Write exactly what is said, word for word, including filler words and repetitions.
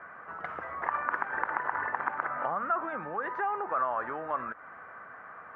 あんな風に燃えちゃうのかな、溶岩の